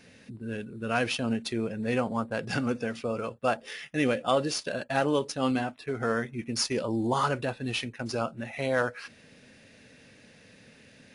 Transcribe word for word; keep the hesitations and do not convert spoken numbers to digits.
that, that I've shown it to, and they don't want that done with their photo. But anyway, I'll just uh, add a little tone map to her. You can see a lot of definition comes out in the hair.